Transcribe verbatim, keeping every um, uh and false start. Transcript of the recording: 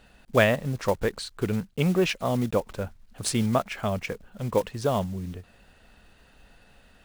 Where, in the tropics, could an English army doctor have seen much hardship and got his arm wounded?